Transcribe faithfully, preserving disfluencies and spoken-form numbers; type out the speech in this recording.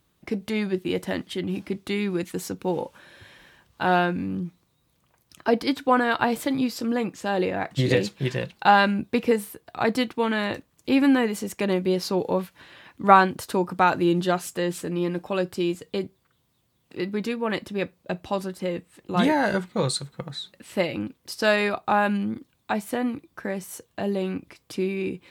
could do with the attention, who could do with the support. Um, I did want to, I sent you some links earlier, actually. You did, you did. Um, because I did want to, even though this is going to be a sort of rant, talk about the injustice and the inequalities, it, it we do want it to be a, a positive, like... Yeah, of course, of course. ...thing. So, um, I sent Chris a link to